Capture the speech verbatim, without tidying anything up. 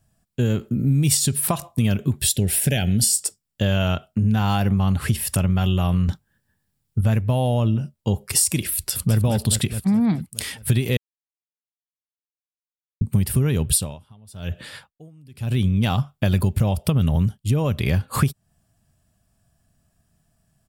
uh, missuppfattningar uppstår främst uh, när man skiftar mellan verbal och skrift. Verbalt och skrift. Mm. För det är på mitt förra jobb sa, han var så här, om du kan ringa eller gå och prata med någon, gör det. Skicka